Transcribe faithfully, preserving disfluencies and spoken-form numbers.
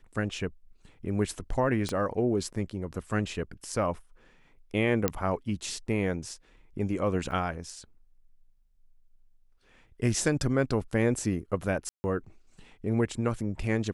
friendship in which the parties are always thinking of the friendship itself and of how each stands in the other's eyes. A sentimental fancy of that sort, in which nothing tangible